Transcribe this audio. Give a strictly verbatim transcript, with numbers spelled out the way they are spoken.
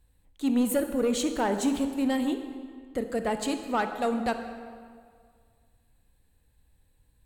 की मी जर पुरेशी काळजी घेतली नाही तर कदाचित वाट लावून टाक